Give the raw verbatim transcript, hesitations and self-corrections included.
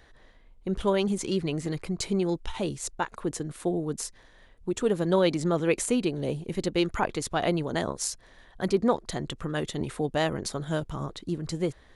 employing his evenings in a continual pace backwards and forwards, which would have annoyed his mother exceedingly if it had been practised by anyone else, and did not tend to promote any forbearance on her part, even to this.